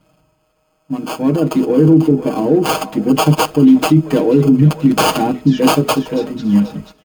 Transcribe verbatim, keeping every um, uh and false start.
Man fordert die Eurogruppe auf, die Wirtschaftspolitik der Euro-Mitgliedstaaten besser zu koordinieren.